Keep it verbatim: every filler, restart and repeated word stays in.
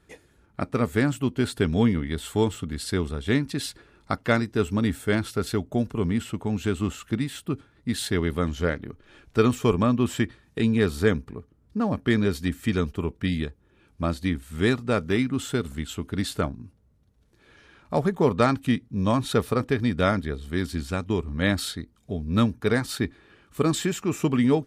Através do testemunho e esforço de seus agentes, a Cáritas manifesta seu compromisso com Jesus Cristo e seu Evangelho, transformando-se em exemplo, não apenas de filantropia, mas de verdadeiro serviço cristão. Ao recordar que nossa fraternidade às vezes adormece ou não cresce, Francisco sublinhou